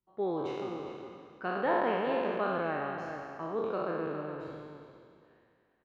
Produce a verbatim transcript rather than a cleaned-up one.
Полочка. Когда-то ей это понравилось, а вот как обернулось.